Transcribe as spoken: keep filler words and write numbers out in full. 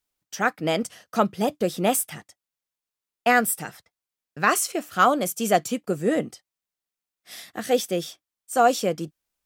Truck nennt, komplett durchnässt hat. Ernsthaft, was für Frauen ist dieser Typ gewöhnt? Ach richtig, solche, die